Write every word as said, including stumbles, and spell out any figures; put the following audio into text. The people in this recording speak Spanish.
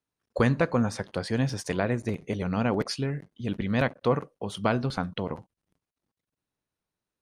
Cuenta con las actuaciones estelares de Eleonora Wexler y el primer actor Osvaldo Santoro.